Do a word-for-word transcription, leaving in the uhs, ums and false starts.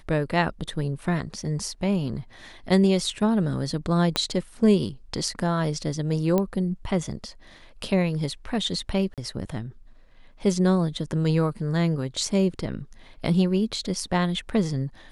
broke out between France and Spain, and the astronomer was obliged to flee, disguised as a Majorcan peasant, carrying his precious papers with him. His knowledge of the Majorcan language saved him, and he reached a Spanish prison